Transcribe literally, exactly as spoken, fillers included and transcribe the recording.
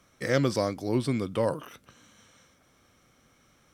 Amazon glows in the dark.